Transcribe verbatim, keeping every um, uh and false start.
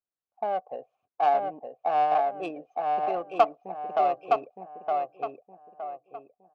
purpose um, uh, is to build trust in society.